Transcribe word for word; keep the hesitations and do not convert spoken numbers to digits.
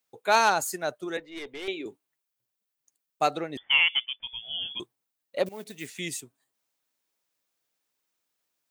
colocar assinatura de e-mail padronizado é muito difícil.